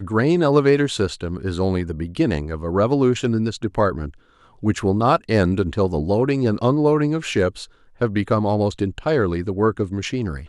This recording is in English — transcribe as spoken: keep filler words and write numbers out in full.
The grain elevator system is only the beginning of a revolution in this department, which will not end until the loading and unloading of ships have become almost entirely the work of machinery.